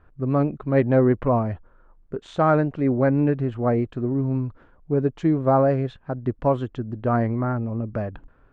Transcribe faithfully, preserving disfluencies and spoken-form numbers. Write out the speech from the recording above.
The monk made no reply, but silently wended his way to the room where the two valets had deposited the dying man on a bed.